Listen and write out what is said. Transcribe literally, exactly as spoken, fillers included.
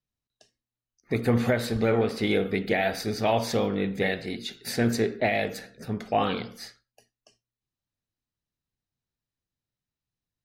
The compressibility of the gas is also an advantage since it adds compliance.